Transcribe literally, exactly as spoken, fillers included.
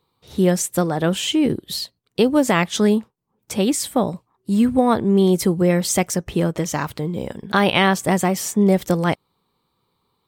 heel stiletto shoes. It was actually tasteful. You want me to wear sex appeal this afternoon? I asked as I sniffed the light.